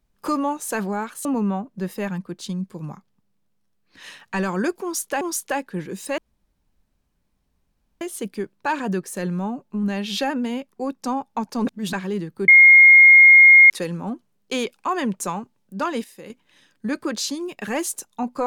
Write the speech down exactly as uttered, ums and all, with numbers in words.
Comment savoir si c'est le moment de faire un coaching pour moi? Alors, le constat, constat que je fais, c'est que paradoxalement, on n'a jamais autant entendu parler de coaching actuellement. Et en même temps, dans les faits, le coaching reste encore